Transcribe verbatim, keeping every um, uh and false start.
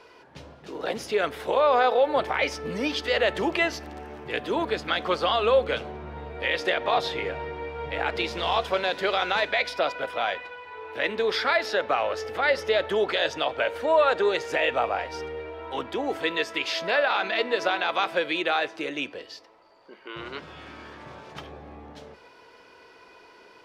Du rennst hier im Fort herum und weißt nicht, wer der Duke ist? Der Duke ist mein Cousin Logan. Er ist der Boss hier. Er hat diesen Ort von der Tyrannei Baxters befreit. Wenn du Scheiße baust, weiß der Duke es noch, bevor du es selber weißt. Und du findest dich schneller am Ende seiner Waffe wieder, als dir lieb ist. Mhm.